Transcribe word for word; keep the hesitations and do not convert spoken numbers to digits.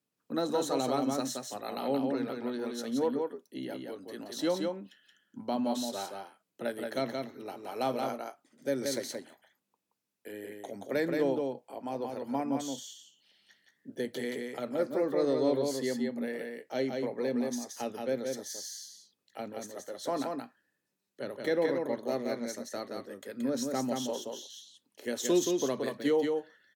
unas dos alabanzas para la honra y la gloria del Señor, y a continuación vamos a predicar la palabra del Señor. Eh, comprendo, amados hermanos, de que a nuestro alrededor siempre hay problemas adversos a nuestra persona, pero quiero recordarles esta tarde de que no estamos solos. Jesús prometió